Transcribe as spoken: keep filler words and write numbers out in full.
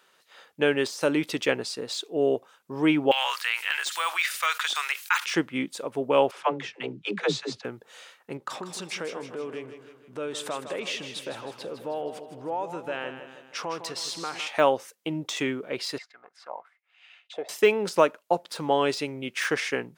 known as salutogenesis or rewilding, and it's where we focus on the attributes of a well-functioning ecosystem and concentrate on building those foundations for health to evolve rather than trying to smash health into a system itself. So things like optimizing nutrition,